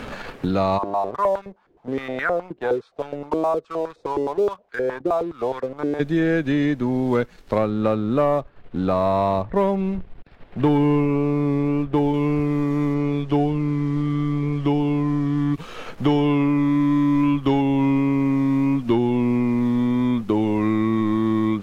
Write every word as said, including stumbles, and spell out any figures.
Lavoron mi han chiesto un bacio solo ed allora ne diedi due, tralala, la rom. Dul, dul, dul, dul, dul, dul, dul, dul.